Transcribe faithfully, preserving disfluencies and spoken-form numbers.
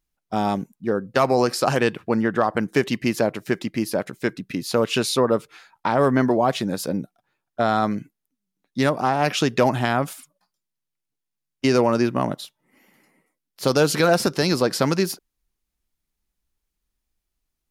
Um, you're double excited when you're dropping fifty piece after fifty piece after fifty piece. So it's just sort of, I remember watching this and, um, you know, I actually don't have either one of these moments. So there's, that's the thing is like some of these,